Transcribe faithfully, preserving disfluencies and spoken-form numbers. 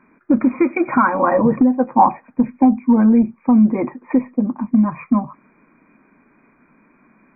The Pacific Highway was never part of the federally funded system of national